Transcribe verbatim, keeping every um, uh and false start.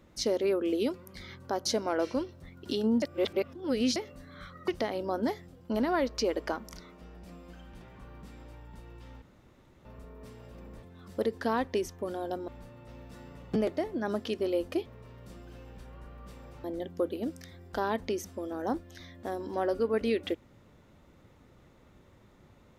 ചെറിയ ഉള്ളിയും പച്ചമുളകും ഇഞ്ചി ഒഴിച്ച് ഒരു ടൈം ഒന്ന് ഇങ്ങനെ വഴറ്റിയെടുക്കാം. ഒരു കാ ടീസ്പൂണോളം എന്നിട്ട് നമുക്കിതിലേക്ക് മഞ്ഞൾപ്പൊടിയും കാ ടീസ്പൂണോളം മുളക് പൊടിയും ഇട്ടിട്ട്